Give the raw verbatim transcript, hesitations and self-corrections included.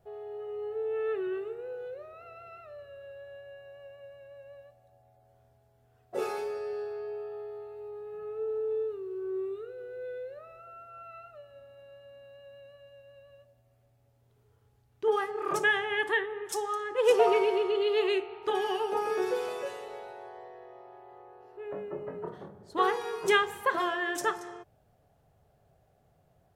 Sueña salta